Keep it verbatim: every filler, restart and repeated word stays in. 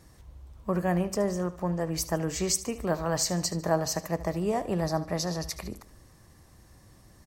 Organitza des del punt de vista logístic les relacions entre la secretaria i les empreses adscrites.